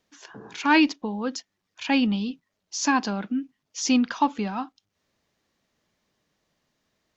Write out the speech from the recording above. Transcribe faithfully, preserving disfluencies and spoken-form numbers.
Rhaid bod rheini Sadwrn sy'n cofio.